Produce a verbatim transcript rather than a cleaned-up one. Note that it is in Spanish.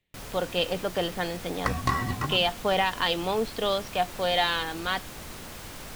porque es lo que les han enseñado, que afuera hay monstruos, que afuera matan